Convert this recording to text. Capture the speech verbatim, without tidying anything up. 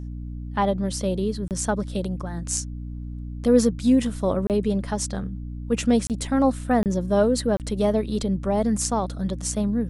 added Mercedes with a supplicating glance. There is a beautiful Arabian custom, which makes eternal friends of those who have together eaten bread and salt under the same roof.